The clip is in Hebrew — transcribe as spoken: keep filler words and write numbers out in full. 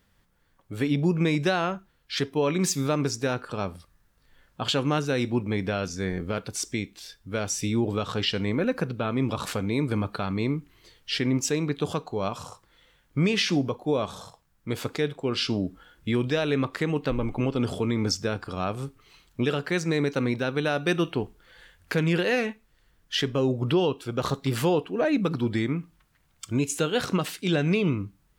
ועיבוד מידע שפועלים סביבם בשדה הקרב. עכשיו, מה זה העיבוד מידע הזה, והתצפית, והסיור והחיישנים? אלה כטב"מים, רחפנים ומק"מים שנמצאים בתוך הכוח. מישהו בכוח, מפקד כלשהו, יודע למקם אותם במקומות הנכונים בשדה הקרב, לרכז מהם את המידע ולאבד אותו. כנראה שבאוגדות ובחטיבות, אולי בגדודים, נצטרך מפעילנים